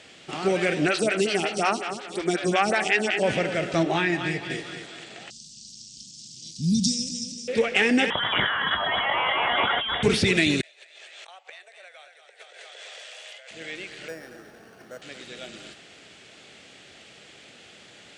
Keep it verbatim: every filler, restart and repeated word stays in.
आपको अगर नजर नहीं आता तो मैं दोबारा ऐनक ऑफर करता हूँ, आए देखे मुझे। तो ऐनक कुर्सी नहीं है, आप ऐनक लगा के खड़े हैं, बैठने की जगह नहीं।